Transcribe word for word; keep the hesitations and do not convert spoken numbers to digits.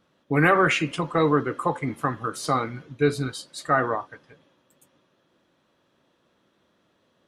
Whenever she took over the cooking from her son, business skyrocketed.